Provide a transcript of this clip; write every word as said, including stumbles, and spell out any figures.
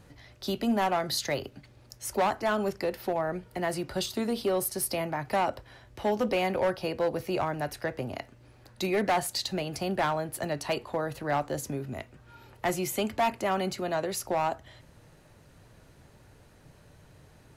keeping that arm straight. Squat down with good form, and as you push through the heels to stand back up, pull the band or cable with the arm that's gripping it. Do your best to maintain balance and a tight core throughout this movement. As you sink back down into another squat,